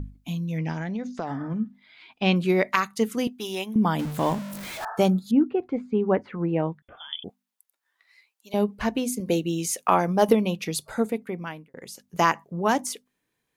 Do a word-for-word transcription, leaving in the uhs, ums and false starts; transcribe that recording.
and you're not on your phone and you're actively being mindful, then you get to see what's real. You know, puppies and babies are Mother Nature's perfect reminders that what's